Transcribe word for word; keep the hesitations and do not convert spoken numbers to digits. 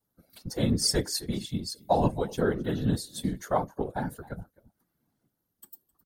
It contains six species, all of which are indigenous to tropical Africa.